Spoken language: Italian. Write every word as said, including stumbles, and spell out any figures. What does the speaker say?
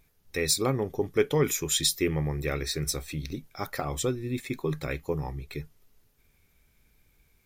Tesla non completò il suo sistema mondiale senza fili a causa di difficoltà economiche.